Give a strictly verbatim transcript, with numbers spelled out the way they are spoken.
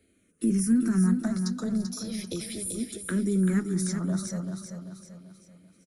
Ils ont un impact cognitif et physique indéniable sur leur cerveau.